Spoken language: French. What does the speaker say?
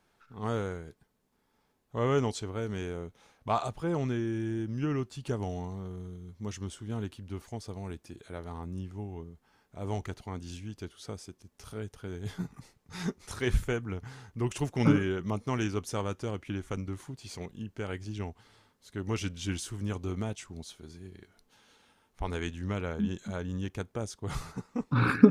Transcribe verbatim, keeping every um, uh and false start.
Ouais, ouais, ouais, ouais, non, c'est vrai, mais euh, bah après, on est mieux loti qu'avant, hein. Euh, moi, je me souviens, l'équipe de France avant, elle était, elle avait un niveau euh, avant quatre-vingt-dix-huit et tout ça, c'était très, très, très faible. Donc, je trouve qu'on est maintenant les observateurs et puis les fans de foot, ils sont hyper exigeants. Parce que moi, j'ai j'ai le souvenir de matchs où on se faisait, enfin, on avait du mal à, ali- à aligner quatre passes, quoi.